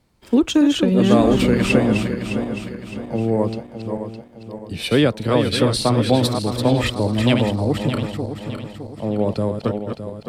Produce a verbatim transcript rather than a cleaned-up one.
Лучшее решение. Да, лучшее решение. Вот. И все, я отыграл. Все, самый бонус был в том, что у меня не было наушников. Вот, а вот так вот.